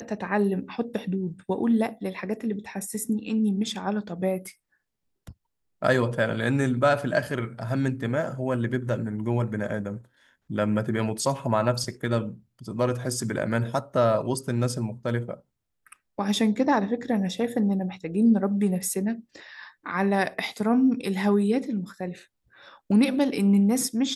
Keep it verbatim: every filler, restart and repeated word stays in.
أتعلم أحط حدود وأقول لأ للحاجات اللي بتحسسني إني مش على طبيعتي. ايوه فعلا، لان بقى في الاخر اهم انتماء هو اللي بيبدأ من جوه البني ادم. لما تبقى متصالحة مع نفسك كده بتقدري تحسي بالامان حتى وسط الناس المختلفة. وعشان كده على فكرة أنا شايفة إننا محتاجين نربي نفسنا على احترام الهويات المختلفة، ونقبل إن الناس مش